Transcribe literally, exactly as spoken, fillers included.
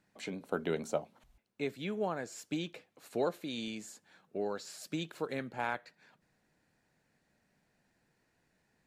option for doing so. If you want to speak for fees or speak for impact,